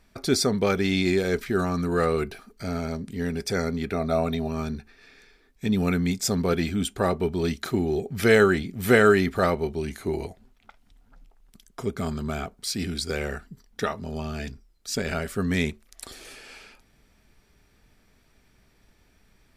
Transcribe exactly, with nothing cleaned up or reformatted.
to somebody if you're on the road, um, you're in a town, you don't know anyone, and you want to meet somebody who's probably cool, very, very probably cool. Click on the map, see who's there, drop them a line, say hi from me.